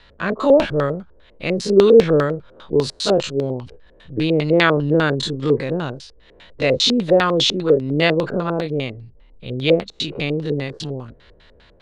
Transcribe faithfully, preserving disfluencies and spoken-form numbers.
I caught her, and saluted her with such warmth, being now none to look at us, that she vowed she would never come out again, and yet she came the next morning.